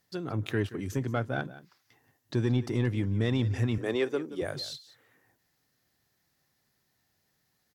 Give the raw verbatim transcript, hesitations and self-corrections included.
I'm curious what you think about that. Do they need to interview many, many, many of them? Yes.